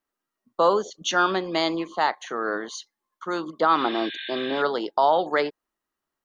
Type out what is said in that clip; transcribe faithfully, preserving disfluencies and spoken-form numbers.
Both German manufacturers proved dominant in nearly all races.